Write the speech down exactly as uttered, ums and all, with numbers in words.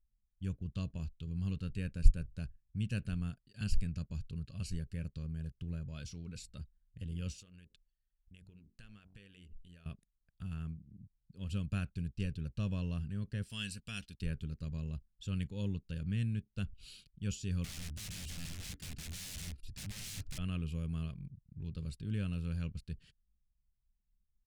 joku tapahtuu, vaan me halutaan tietää sitä, että mitä tämä äsken tapahtunut asia kertoo meille tulevaisuudesta. Eli jos on nyt niin kuin tämä peli ja ää, se on päättynyt tietyllä tavalla, niin okei, okay, fine, se päättyi tietyllä tavalla. Se on niin kuin ollutta ja mennyttä. Jos siihen on sitä analysoimaan, luultavasti ylianalysoi helposti.